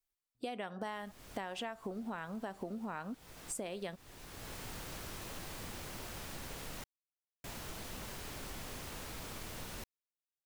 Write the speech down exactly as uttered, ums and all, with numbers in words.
Giai đoạn ba, tạo ra khủng hoảng và khủng hoảng sẽ dẫn